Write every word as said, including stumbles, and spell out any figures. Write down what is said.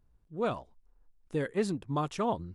Well, there isn't much on.